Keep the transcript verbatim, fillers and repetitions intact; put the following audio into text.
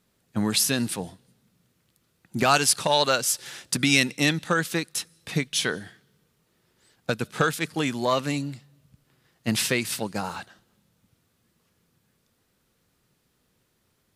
and we're sinful. God has called us to be an imperfect picture of the perfectly loving and faithful God.